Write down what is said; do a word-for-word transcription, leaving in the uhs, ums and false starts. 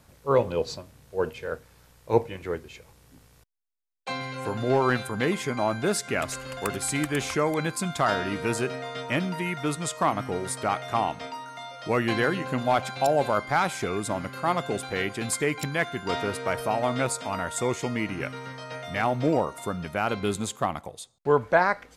Earl Nilsen, Board Chair. I hope you enjoyed the show. For more information on this guest or to see this show in its entirety, visit N V Business Chronicles dot com. While you're there, you can watch all of our past shows on the Chronicles page and stay connected with us by following us on our social media. Now more from Nevada Business Chronicles. We're back